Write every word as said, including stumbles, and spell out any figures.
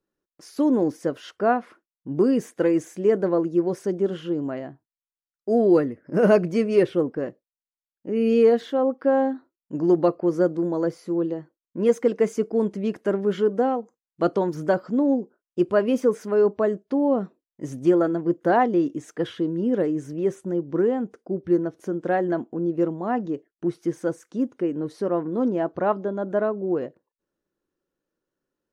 сунулся в шкаф, быстро исследовал его содержимое. «Оль, а где вешалка?» «Вешалка», — глубоко задумалась Оля. Несколько секунд Виктор выжидал, потом вздохнул и повесил свое пальто, сделано в Италии из кашемира, известный бренд, куплено в центральном универмаге, пусть и со скидкой, но все равно неоправданно дорогое.